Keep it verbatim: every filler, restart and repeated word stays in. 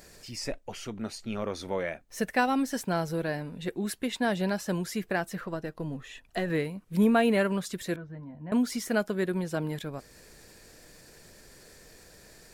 se osobnostního rozvoje. Setkáváme se s názorem, že úspěšná žena se musí v práci chovat jako muž. Evy vnímají nerovnosti přirozeně, nemusí se na to vědomě zaměřovat.